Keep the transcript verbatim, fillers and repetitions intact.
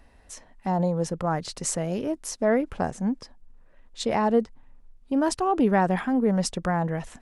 Annie was obliged to say. "It's very pleasant." She added, "You must all be rather hungry, Mister Brandreth."